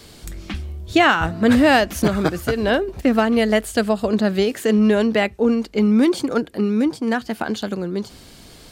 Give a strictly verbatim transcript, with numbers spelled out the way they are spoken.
Ja, man hört es noch ein bisschen, ne? Wir waren ja letzte Woche unterwegs in Nürnberg und in München und in München nach der Veranstaltung in München